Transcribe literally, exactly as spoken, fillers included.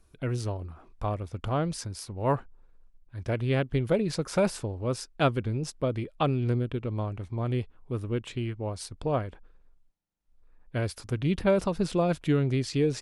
Arizona, part of the time since the war, and that he had been very successful was evidenced by the unlimited amount of money with which he was supplied. As to the details of his life during these years,